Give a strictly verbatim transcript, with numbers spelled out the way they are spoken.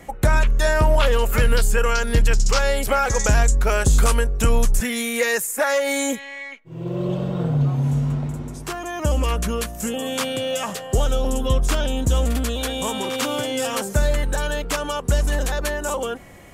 Goddamn way, I'm finna sit around and just play. Smile back, cuss coming through T S A. Standing on my good feet, wonder who gon' change on me. I'm a good young, stay down and count my blessings, having no one.